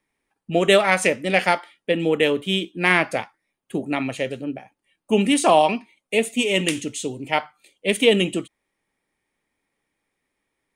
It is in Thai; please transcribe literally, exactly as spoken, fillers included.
โมเดล อาร์ ซี อี พี นี่แหละครับเป็นโมเดลที่น่าจะถูกนำมาใช้เป็นต้นแบบกลุ่มที่สอง เอฟ ที เอ หนึ่งจุดศูนย์ ครับ เอฟ ที เอ หนึ่งจุดศูนย์